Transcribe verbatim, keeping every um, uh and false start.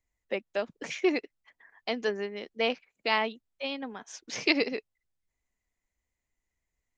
Perfecto. Entonces, deja ahí nomás.